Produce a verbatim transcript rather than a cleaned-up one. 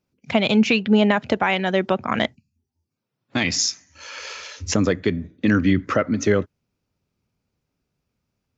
kind of intrigued me enough to buy another book on it. Nice. Sounds like good interview prep material.